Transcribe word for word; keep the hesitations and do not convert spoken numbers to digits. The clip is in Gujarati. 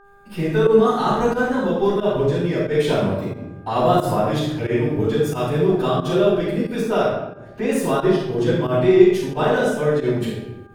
ખેતરોમાં આ પ્રકારના બપોરના ભોજનની અપેક્ષા નહોતી. આવા સ્વાદિષ્ટ ઘરેલું ભોજન સાથેનું કામચલાઉ પિકનિક વિસ્તાર, તે સ્વાદિષ્ટ ભોજન માટે એક છુપાયેલા સ્થળ જેવું છે.